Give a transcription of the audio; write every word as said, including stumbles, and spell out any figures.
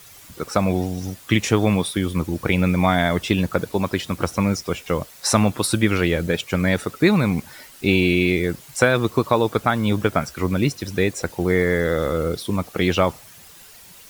Так само в ключовому союзнику України немає очільника дипломатичного представництва, що само по собі вже є дещо неефективним. І це викликало питання і в британських журналістів, здається, коли Сунак приїжджав